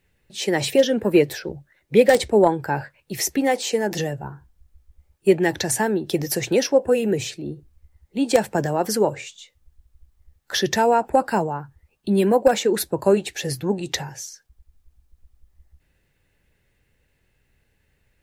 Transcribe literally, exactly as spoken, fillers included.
się na świeżym powietrzu, biegać po łąkach i wspinać się na drzewa. Jednak czasami, kiedy coś nie szło po jej myśli, Lidia wpadała w złość. Krzyczała, płakała i nie mogła się uspokoić przez długi czas.